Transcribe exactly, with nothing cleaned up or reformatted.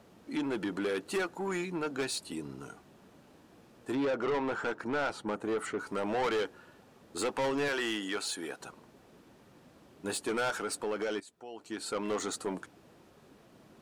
и на библиотеку, и на гостиную. Три огромных окна, смотревших на море, заполняли ее светом. На стенах располагались полки со множеством книг.